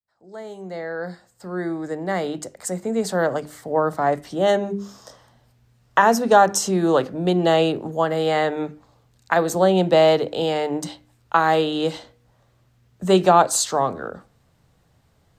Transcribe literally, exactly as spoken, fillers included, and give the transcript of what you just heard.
laying there through the night, because I think they started at like four or five p.m. As we got to like midnight, one a.m., I was laying in bed and I, they got stronger.